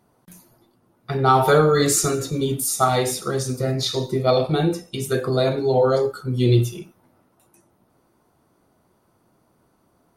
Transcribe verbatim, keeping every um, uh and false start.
Another recent mid-size residential development is the Glen Laurel community.